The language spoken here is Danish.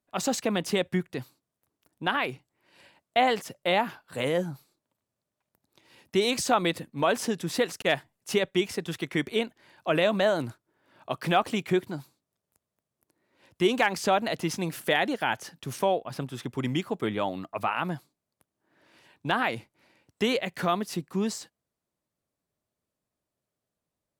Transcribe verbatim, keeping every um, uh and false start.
og så skal man til at bygge det. Nej, alt er reddet. Det er ikke som et måltid, du selv skal til at bikse. Du skal købe ind og lave maden og knokle i køkkenet. Det er ikke engang sådan, at det er sådan en færdigret, du får, og som du skal putte i mikrobølgeovnen og varme. Nej, det er kommet til Guds